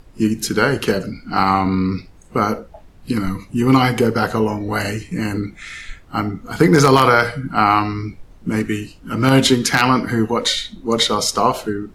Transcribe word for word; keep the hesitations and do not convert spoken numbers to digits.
you today, Kevin. Um, but, you know, you and I go back a long way, and um, I think there's a lot of um, maybe emerging talent who watch watch our stuff, who